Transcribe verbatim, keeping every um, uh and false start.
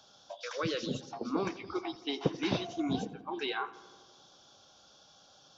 Les royalistes, membres du comité légitimiste vendéen,